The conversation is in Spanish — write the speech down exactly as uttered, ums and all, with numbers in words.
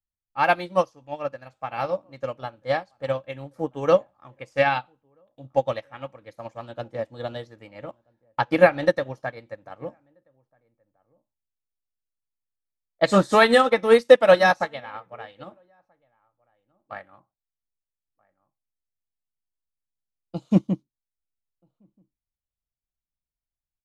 Ahora mismo supongo que lo tendrás parado, ni te lo planteas, pero en un futuro, aunque sea un poco lejano, porque estamos hablando de cantidades muy grandes de dinero, ¿a ti realmente te gustaría intentarlo? Es un sueño que tuviste, pero ya se ha quedado por ahí, ¿no? Bueno.